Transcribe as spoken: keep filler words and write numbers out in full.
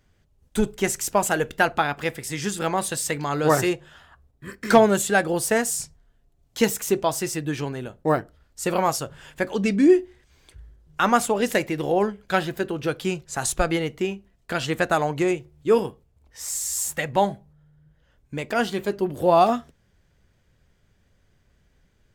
tout qu'est-ce qui se passe à l'hôpital par après. Fait que c'est juste vraiment ce segment-là. Ouais. C'est quand on a su la grossesse, qu'est-ce qui s'est passé ces deux journées-là. Ouais. C'est vraiment ça. Fait qu'au début, à ma soirée, ça a été drôle. Quand je l'ai fait au jockey, ça a super bien été. Quand je l'ai fait à Longueuil, yo, c'était bon. Mais quand je l'ai fait au brouhaha,